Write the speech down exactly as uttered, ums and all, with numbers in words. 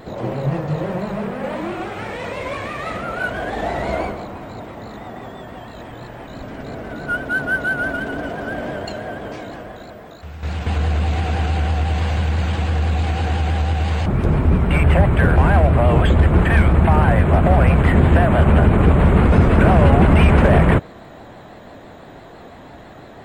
Detector milepost two five point seven. No defects.